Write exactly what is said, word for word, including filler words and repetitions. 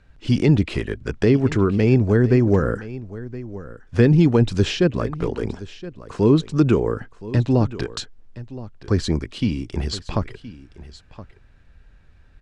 He indicated that they were to remain where they were. Then he went to the shed-like building, closed the door, and locked it, placing the key in his pocket.